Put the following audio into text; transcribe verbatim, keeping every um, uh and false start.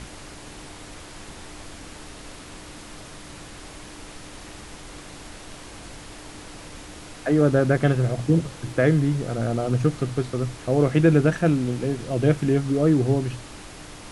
ايوه، ده ده كانت الحكومه بتستعين بيه. انا انا انا شفت القصه ده، هو الوحيد اللي دخل القضيه في الاف بي اي وهو مش